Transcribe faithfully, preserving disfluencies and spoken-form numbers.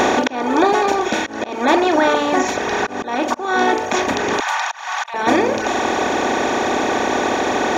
We can move in many ways. Like what? Run,